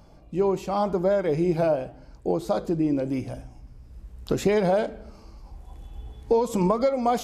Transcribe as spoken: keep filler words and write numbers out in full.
जो शांत बह रही है वो सच दी नदी है। तो शेर है, उस मगरमच्छ